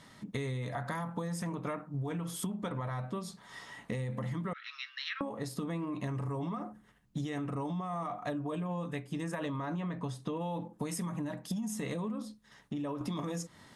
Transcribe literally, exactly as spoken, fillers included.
Eh, acá puedes encontrar vuelos súper baratos. Eh, por ejemplo, en enero estuve en, en Roma y en Roma el vuelo de aquí desde Alemania me costó, puedes imaginar, quince euros y la última vez